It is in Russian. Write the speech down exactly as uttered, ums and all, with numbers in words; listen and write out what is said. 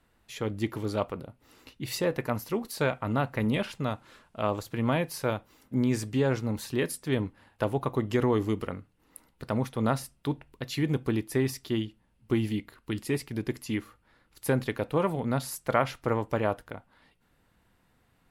еще от Дикого Запада. И вся эта конструкция, она, конечно, воспринимается неизбежным следствием того, какой герой выбран. Потому что у нас тут, очевидно, полицейский боевик, полицейский детектив, в центре которого у нас страж правопорядка.